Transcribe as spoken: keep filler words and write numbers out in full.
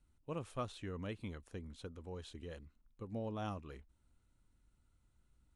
"What a fuss you are making of things," said the voice again, but more loudly.